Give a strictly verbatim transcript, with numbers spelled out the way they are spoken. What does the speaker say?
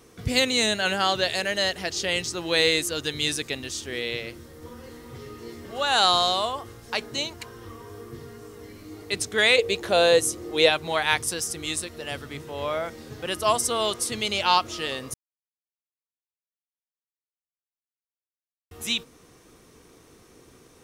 Opinion on how the internet had changed the ways of the music industry. Well, I think it's great because we have more access to music than ever before, but it's also too many options. Deep